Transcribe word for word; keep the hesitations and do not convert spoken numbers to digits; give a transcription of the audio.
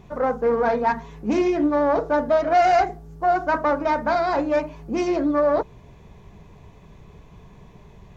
Просиває, гіну садерець, скоса поглядає, гіну.